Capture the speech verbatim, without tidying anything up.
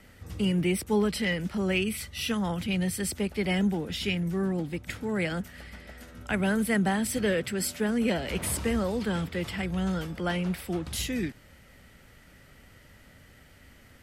In this bulletin, police shot in a suspected ambush in rural Victoria. Iran's ambassador to Australia expelled after Tehran blamed for two